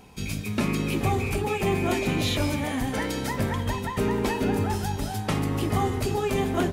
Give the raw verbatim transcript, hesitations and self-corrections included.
Que bom que mulher pode chorar.